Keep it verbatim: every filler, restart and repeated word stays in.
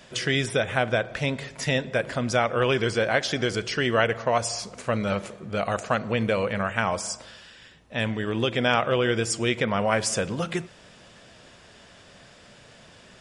Trees that have that pink tint that comes out early. There's a, actually there's a tree right across from the, the our front window in our house. And we were looking out earlier this week and my wife said, look at